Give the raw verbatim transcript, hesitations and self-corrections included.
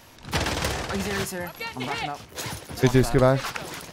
Easy, easy. I'm backing up. C T's back.